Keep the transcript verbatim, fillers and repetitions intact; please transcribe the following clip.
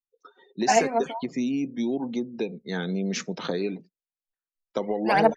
لسه ايوه الضحك صح. فيه بيور جدا، يعني مش متخيل. طب لا والله انا